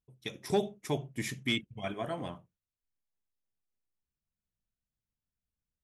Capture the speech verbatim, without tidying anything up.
Ya çok çok düşük bir ihtimal var ama